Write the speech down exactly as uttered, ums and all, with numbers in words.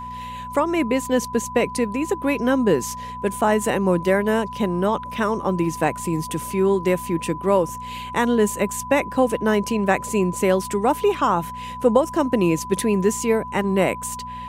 From a business perspective, these are great numbers, but Pfizer and Moderna cannot count on these vaccines to fuel their future growth. Analysts expect COVID nineteen vaccine sales to roughly halve for both companies between this year and next.